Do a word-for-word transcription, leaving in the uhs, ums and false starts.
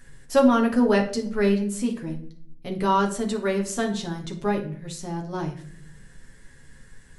So Monica wept and prayed in secret, and God sent a ray of sunshine to brighten her sad life.